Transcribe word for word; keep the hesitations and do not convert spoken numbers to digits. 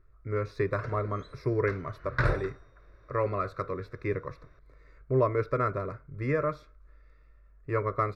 myös siitä maailman suurimmasta, eli roomalaiskatolisesta kirkosta. Mulla on myös tänään täällä vieras, jonka kanssa